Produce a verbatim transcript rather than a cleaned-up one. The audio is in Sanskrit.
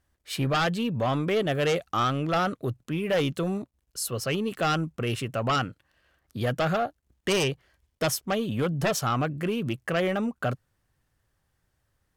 शिवाजी बाम्बेनगरे आङ्ग्लान् उत्पीडयितुं स्वसैनिकान् प्रेषितवान्, यतः ते तस्मै युद्धसामग्रीविक्रयणं कर्तुं